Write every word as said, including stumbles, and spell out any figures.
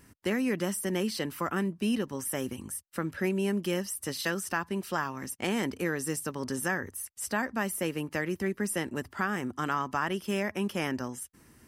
They're your destination for unbeatable savings, from premium gifts to show-stopping flowers and irresistible desserts. Start by saving thirty-three percent with Prime on all body care and candles.